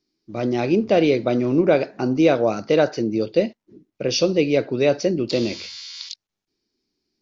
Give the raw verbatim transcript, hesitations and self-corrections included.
Baina agintariek baino onura handiagoa ateratzen diote presondegia kudeatzen dutenek.